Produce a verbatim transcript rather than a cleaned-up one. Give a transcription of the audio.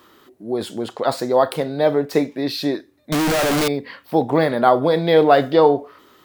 was was I said, yo, I can never take this shit, you know what I mean, for granted. I went in there like, yo,